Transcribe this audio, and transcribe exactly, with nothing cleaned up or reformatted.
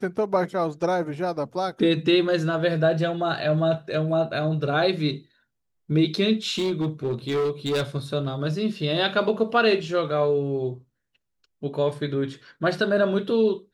Tentou baixar os drives já da placa? Tentei, mas na verdade é uma, é uma, é uma, é um drive meio que antigo, pô, que, eu, que ia funcionar. Mas enfim, aí acabou que eu parei de jogar o, o Call of Duty. Mas também era muito